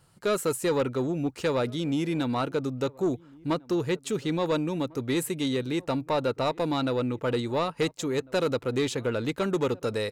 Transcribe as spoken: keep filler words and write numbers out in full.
ಸಸ್ಯವರ್ಗವು ಮುಖ್ಯವಾಗಿ ನೀರಿನ ಮಾರ್ಗದುದ್ದಕ್ಕೂ ಮತ್ತು ಹೆಚ್ಚು ಹಿಮವನ್ನು ಮತ್ತು ಬೇಸಿಗೆಯಲ್ಲಿ ತಂಪಾದ ತಾಪಮಾನವನ್ನು ಪಡೆಯುವ ಹೆಚ್ಚು ಎತ್ತರದ ಪ್ರದೇಶಗಳಲ್ಲಿ ಕಂಡುಬರುತ್ತದೆ.